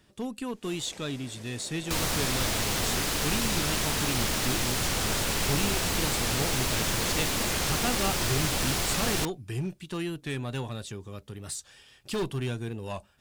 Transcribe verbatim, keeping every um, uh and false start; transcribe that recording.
東京都医師会理事で成城学園大学鳥居内科クリニック鳥居明さんをお迎えしまして、たかが便秘されど便秘というテーマでお話を伺っております。今日取り上げるのは